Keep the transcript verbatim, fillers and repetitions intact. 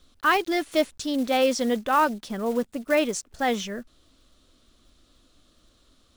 I'd live fifteen days in a dog kennel with the greatest pleasure.